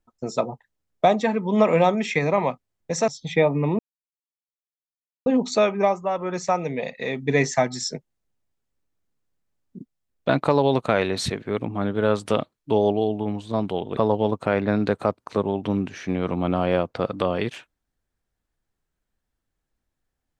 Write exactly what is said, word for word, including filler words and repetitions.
baktığın zaman. Bence hani bunlar önemli şeyler ama mesela şey anlamında, yoksa biraz daha böyle sen de mi e, bireyselcisin? Ben kalabalık aile seviyorum. Hani biraz da doğulu olduğumuzdan dolayı kalabalık ailenin de katkıları olduğunu düşünüyorum hani hayata dair.